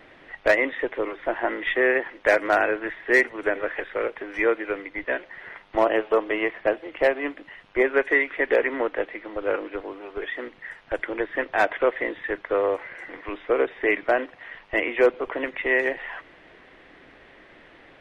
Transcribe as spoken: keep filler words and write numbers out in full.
و این سه تا روستا همیشه در معرض سیل بودن و خسارات زیادی رو میدیدن. ما اقدام به یک قضیه کردیم، به اضافه ای که در این مدتی که ما در اونجا حضور داشتیم و تونستیم اطراف این سه تا روستا رو سیلبند ایجاد بکنیم که